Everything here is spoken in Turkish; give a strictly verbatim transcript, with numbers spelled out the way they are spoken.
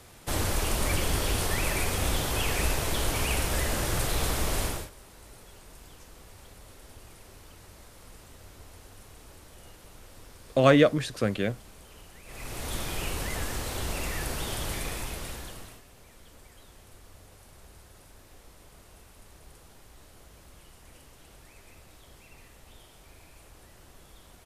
A'yı yapmıştık sanki ya.